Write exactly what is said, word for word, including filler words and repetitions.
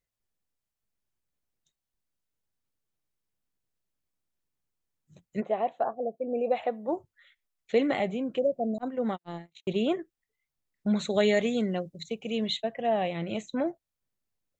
انت عارفه احلى فيلم ليه بحبه؟ فيلم قديم كده كان عامله مع شيرين. هما صغيرين لو تفتكري، مش فاكره يعني اسمه.